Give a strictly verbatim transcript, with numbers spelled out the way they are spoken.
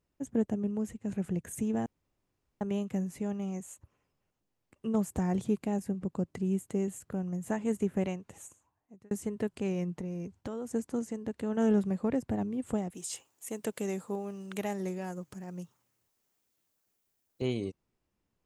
pero también músicas reflexivas, también canciones nostálgicas, un poco tristes, con mensajes diferentes. Entonces siento que entre todos estos, siento que uno de los mejores para mí fue Avicii. Siento que dejó un gran legado para mí. Sí,